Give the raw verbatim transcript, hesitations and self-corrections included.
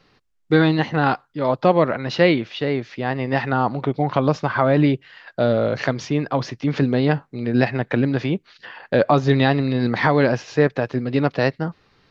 بما ان احنا يعتبر انا شايف شايف يعني ان احنا ممكن نكون خلصنا حوالي آه، خمسين او ستين في المية من اللي احنا اتكلمنا فيه. آه، قصدي يعني من المحاور الاساسية بتاعت المدينة بتاعتنا.